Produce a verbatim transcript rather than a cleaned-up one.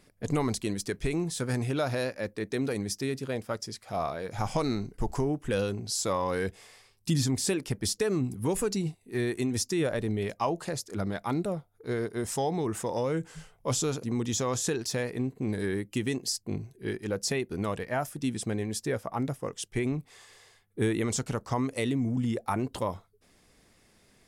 at når man skal investere penge, så vil han hellere have, at dem, der investerer, de rent faktisk har, har hånden på kogepladen, så øh, de ligesom selv kan bestemme, hvorfor de øh, investerer. Er det med afkast eller med andre øh, formål for øje? Og så må de så også selv tage enten øh, gevinsten øh, eller tabet, når det er. Fordi hvis man investerer for andre folks penge, øh, jamen så kan der komme alle mulige andre